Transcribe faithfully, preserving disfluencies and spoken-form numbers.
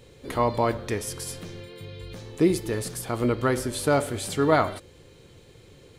carbide discs. These discs have an abrasive surface throughout,